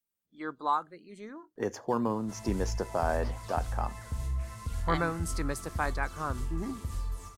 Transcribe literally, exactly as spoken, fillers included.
your blog that you do? It's hormones demystified dot com. hormones demystified dot com. Mm-hmm.